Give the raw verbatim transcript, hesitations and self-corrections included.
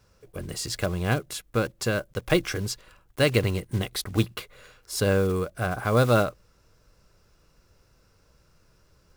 when this is coming out, but uh, the patrons, they're getting it next week. So, uh, however